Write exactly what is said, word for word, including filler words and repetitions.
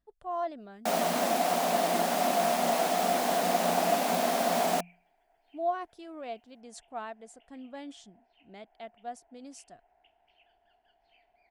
O Polyman. More accurately described as a convention met at Westminster.